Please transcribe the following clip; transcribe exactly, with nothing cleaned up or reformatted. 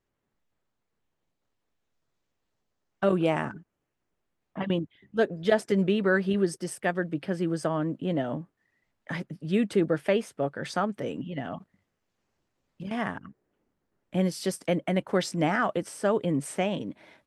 Oh, yeah. I mean, look, Justin Bieber, he was discovered because he was on, you know, I- YouTube or Facebook or something, you know. Yeah. And it's just and and of course now it's so insane.